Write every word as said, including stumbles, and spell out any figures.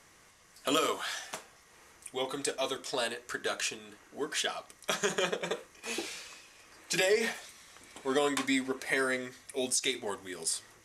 Hello, welcome to Other Planet Production Workshop. Today we're going to be repairing old skateboard wheels.